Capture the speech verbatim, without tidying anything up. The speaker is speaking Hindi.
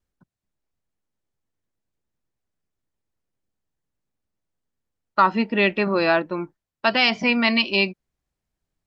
काफी क्रिएटिव हो यार तुम। पता है, ऐसे ही मैंने एक